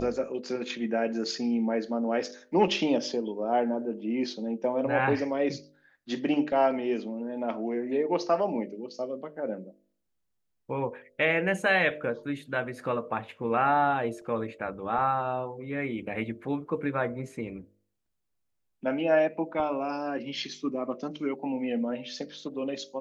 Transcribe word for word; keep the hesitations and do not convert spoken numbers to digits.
as outras atividades assim mais manuais, não tinha celular, nada disso, né? Então era uma ah. coisa mais de brincar mesmo, né, na rua. E eu gostava muito, eu gostava pra caramba. Pô, é, nessa época, tu estudava em escola particular, escola estadual, e aí, da rede pública ou privada de ensino? Na minha época lá, a gente estudava, tanto eu como minha irmã, a gente sempre estudou na escola